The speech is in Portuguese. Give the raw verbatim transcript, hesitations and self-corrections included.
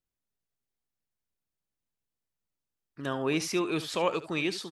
Não, esse eu, eu só eu conheço